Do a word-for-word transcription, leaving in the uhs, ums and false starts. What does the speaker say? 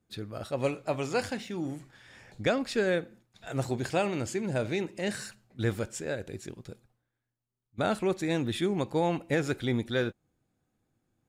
של באך, אבל, אבל זה חשוב, גם כשאנחנו בכלל מנסים להבין איך לבצע את היצירות האלה. באך לא ציין בשום מקום איזה כלי מקלדת